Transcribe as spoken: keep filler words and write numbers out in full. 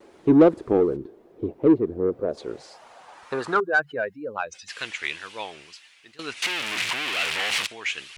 He loved Poland. He hated her oppressors. There is no doubt he idealized his country and her wrongs, until the thing grew out of all proportion.